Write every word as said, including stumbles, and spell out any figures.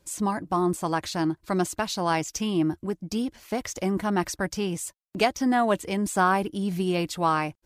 Smart bond selection from a specialized team with deep fixed income expertise. Get to know what's inside E V H Y